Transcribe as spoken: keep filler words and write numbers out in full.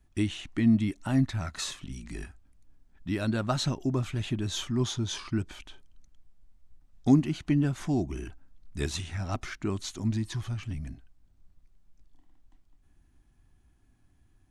Ich bin die Eintagsfliege, die an der Wasseroberfläche des Flusses schlüpft. Und ich bin der Vogel, der sich herabstürzt, um sie zu verschlingen.